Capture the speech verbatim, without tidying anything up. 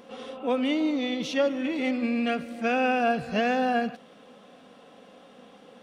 ومن شر النفاثات